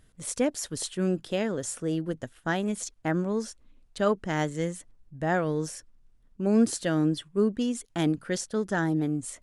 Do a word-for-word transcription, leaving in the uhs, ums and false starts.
The steps were strewn carelessly with the finest emeralds, topazes, beryls, moonstones, rubies, and crystal diamonds.